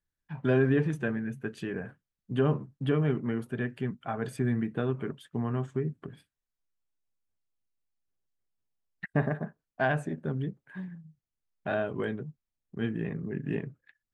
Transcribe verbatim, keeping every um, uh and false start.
La de The Office también está chida. Yo, yo me, me gustaría que haber sido invitado, pero pues como no fui, pues. Ah, sí, también. Ah, bueno. Muy bien, muy bien.